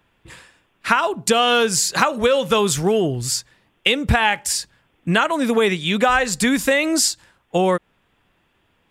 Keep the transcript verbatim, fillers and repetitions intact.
How does, how will those rules impact not only the way that you guys do things, or